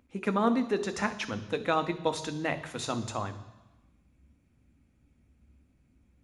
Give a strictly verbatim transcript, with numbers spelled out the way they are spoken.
He commanded the detachment that guarded Boston Neck for some time.